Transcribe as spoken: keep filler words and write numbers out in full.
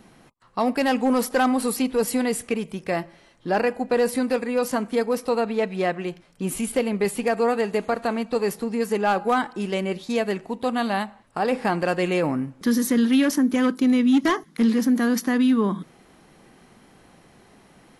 Aunque en algunos tramos su situación es crítica, la recuperación del río Santiago es todavía viable, insiste la investigadora del Departamento de Estudios del Agua y la Energía del Cutonalá, Alejandra de León. Entonces el río Santiago tiene vida, el río Santiago está vivo.